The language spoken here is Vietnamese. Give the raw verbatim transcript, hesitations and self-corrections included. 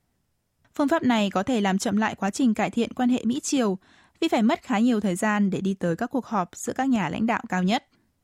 Phương pháp này có thể làm chậm lại quá trình cải thiện quan hệ Mỹ-Triều vì phải mất khá nhiều thời gian để đi tới các cuộc họp giữa các nhà lãnh đạo cao nhất.